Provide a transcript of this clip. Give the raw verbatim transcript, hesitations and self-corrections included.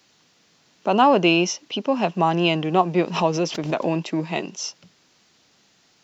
but nowadays people have money and do not build houses with their own two hands